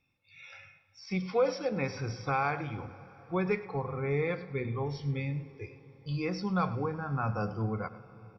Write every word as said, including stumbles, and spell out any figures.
Si fuese necesario, puede correr velozmente y es una buena nadadora.